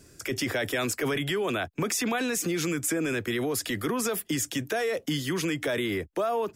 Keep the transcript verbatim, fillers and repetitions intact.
Тихоокеанского региона. Максимально снижены цены на перевозки грузов из Китая и Южной Кореи. ПАО